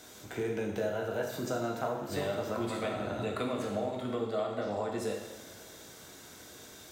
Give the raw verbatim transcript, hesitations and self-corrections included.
Okay, denn der Rest von seiner Taubenzucht, ja, was gut, ich meine, da können wir uns ja morgen drüber unterhalten, aber heute ist er